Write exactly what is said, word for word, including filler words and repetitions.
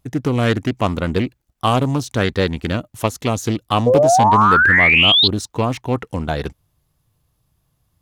ആയിരത്തി തൊള്ളായിരത്തി പന്ത്രണ്ടിൽ ആർ എം എസ് ടൈറ്റാനിക്കിന് ഫസ്റ്റ് ക്ലാസിൽ അമ്പത് സെന്റിന് ലഭ്യമാകുന്ന ഒരു സ്ക്വാഷ് കോർട്ട് ഉണ്ടായിരുന്നു.